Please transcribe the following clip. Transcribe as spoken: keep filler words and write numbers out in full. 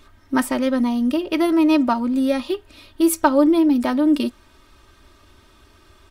मसाले बनाएंगे। इधर मैंने बाउल लिया है, इस बाउल में मैं डालूंगी